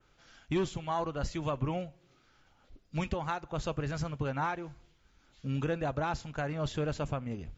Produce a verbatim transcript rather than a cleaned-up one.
Wilson Mauro da Silva Brum, muito honrado com a sua presença no plenário. Um grande abraço, um carinho ao senhor e à sua família.